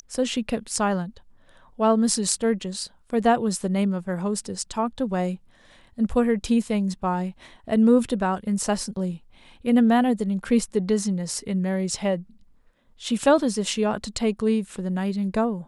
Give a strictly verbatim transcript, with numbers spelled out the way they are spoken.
so she kept silent, while Missus Sturgis, for that was the name of her hostess, talked away, and put her tea things by, and moved about incessantly, in a manner that increased the dizziness in Mary's head. She felt as if she ought to take leave for the night and go.